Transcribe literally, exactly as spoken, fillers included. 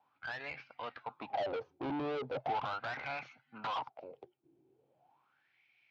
subtropicales o tropicales, húmedos de tierras bajas, bosque.